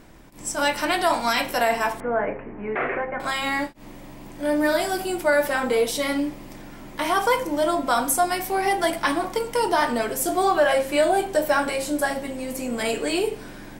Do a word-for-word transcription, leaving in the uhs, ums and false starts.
So I kind of don't like that I have to like use a second layer. And I'm really looking for a foundation. I have like little bumps on my forehead. Like I don't think they're that noticeable, but I feel like the foundations I've been using lately